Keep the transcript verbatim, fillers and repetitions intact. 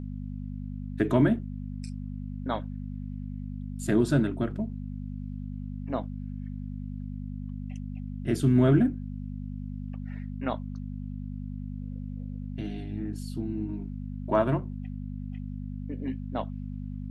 ¿Se come? No, ¿Se usa en el cuerpo? no, ¿Es un mueble? no, ¿Es un cuadro? mm, mm, no,